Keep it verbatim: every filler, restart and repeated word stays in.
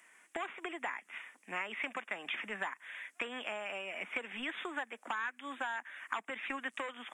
possibilidades, né? Isso é importante frisar. Tem é, serviços adequados a, ao perfil de todos os